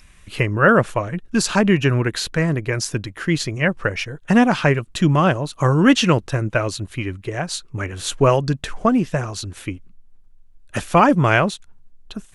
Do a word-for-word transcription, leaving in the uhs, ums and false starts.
became rarefied, this hydrogen would expand against the decreasing air pressure, and at a height of two miles, our original ten thousand feet of gas might have swelled to twenty thousand feet. At five miles, to